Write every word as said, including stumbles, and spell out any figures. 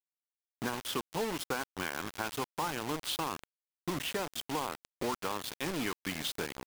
Now suppose that man has a violent son, who sheds blood, or does any of these things,